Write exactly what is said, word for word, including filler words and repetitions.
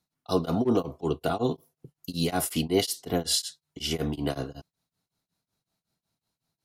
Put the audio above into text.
Al damunt el portal hi ha finestres geminades.